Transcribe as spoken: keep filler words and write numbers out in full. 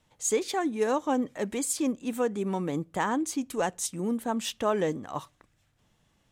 Sicher Jören ein bisschen über die momentane Situation vom Stollen auch.